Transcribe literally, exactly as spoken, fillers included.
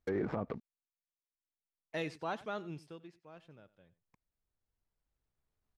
It's not the. Hey, Splash Mountain still be splashing that thing.